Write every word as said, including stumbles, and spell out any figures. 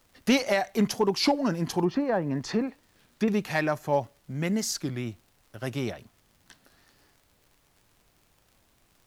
Det er introduktionen, introduceringen til det, vi kalder for menneskelig regering.